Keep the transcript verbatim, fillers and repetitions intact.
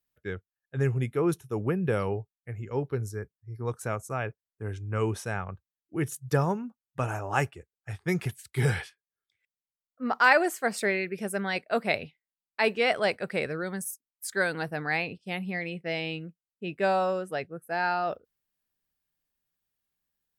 And then when he goes to the window and he opens it, he looks outside, there's no sound. It's dumb, but I like it. I think it's good. I was frustrated because I'm like, okay, I get like, okay, the room is screwing with him, right? He can't hear anything. He goes, like, looks out.